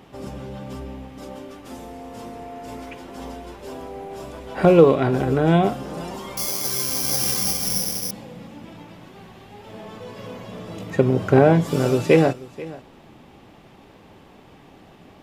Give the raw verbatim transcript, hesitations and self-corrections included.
Halo anak-anak. Semoga selalu sehat.